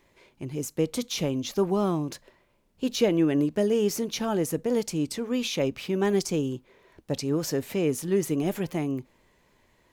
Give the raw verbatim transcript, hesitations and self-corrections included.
In his bid to change the world, he genuinely believes in Charlie's ability to reshape humanity, but he also fears losing everything.